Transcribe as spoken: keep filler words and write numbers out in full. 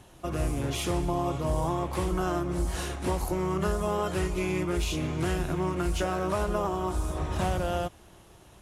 شما دعا کنم با خانوادگی بشیم مهمون کربلا.